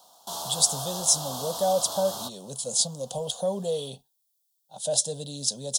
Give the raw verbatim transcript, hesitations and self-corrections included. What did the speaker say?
just the visits and the workouts part, yeah, with the, some of the post-pro day uh, festivities, we had